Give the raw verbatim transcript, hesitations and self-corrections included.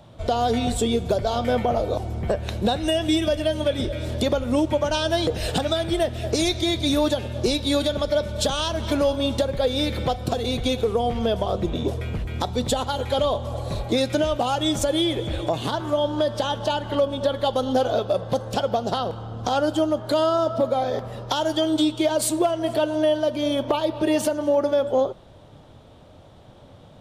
ताही सो ये गदा में बढ़ा नन्हे वीर बजरंग बली केवल रूप बड़ा नहीं, हनुमान जी ने एक एक योजन एक योजन मतलब चार किलोमीटर का एक पत्थर एक एक रोम में बांध लिया। अब विचार करो कि इतना भारी शरीर और हर रोम में चार चार किलोमीटर का बंधर पत्थर बंधा। अर्जुन कांप गए, अर्जुन जी के आंसू निकलने लगे, वाइब्रेशन मोड में पहुंच।